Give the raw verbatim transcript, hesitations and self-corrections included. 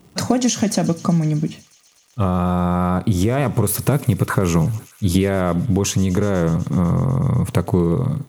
Подходишь хотя бы к кому-нибудь? А, я просто так не подхожу. Я больше не играю э, в такую